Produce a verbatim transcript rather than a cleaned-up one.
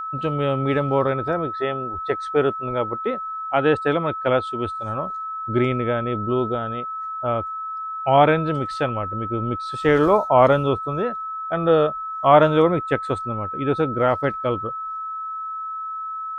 కొంచెం medium border అయినా సరే మీకు సేమ్ చెక్స్ పెరుగుతుంది కాబట్టి అదే స్టైల్లో మనకి కలర్స్ చూపిస్తున్నాను. గ్రీన్ కానీ బ్లూ కానీ ఆరెంజ్ మిక్స్ అనమాట, మీకు మిక్స్ షేడ్లో ఆరెంజ్ వస్తుంది అండ్ ఆరెంజ్లో కూడా మీకు చెక్స్ వస్తుంది అనమాట. ఇది వచ్చి గ్రాఫైట్ కలర్.